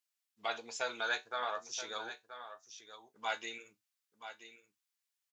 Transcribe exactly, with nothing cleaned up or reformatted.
بعد مثال الملاك طبعا ما يعرفوش يجاوبوا. بعدين بعدين